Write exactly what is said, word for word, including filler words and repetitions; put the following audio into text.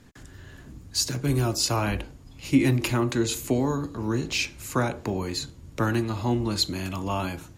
Stepping outside, he encounters four rich frat boys burning a homeless man alive.